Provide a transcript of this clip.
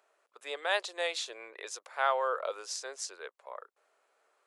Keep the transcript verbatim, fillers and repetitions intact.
But the imagination is a power of the sensitive part.